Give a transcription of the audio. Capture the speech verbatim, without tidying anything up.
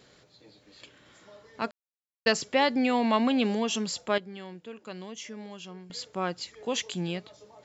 А когда спят днем, а мы не можем спать днем, только ночью можем спать. Кошки нет.